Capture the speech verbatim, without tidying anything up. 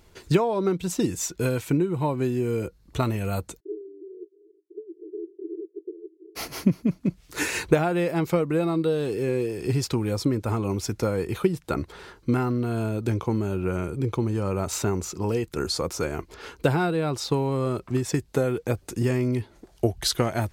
Ja, men precis. För nu har vi ju planerat... Det här är en förberedande eh, historia som inte handlar om att sitta i skiten. Men eh, den, kommer, eh, den kommer göra sense later, så att säga. Det här är alltså... Vi sitter ett gäng och ska äta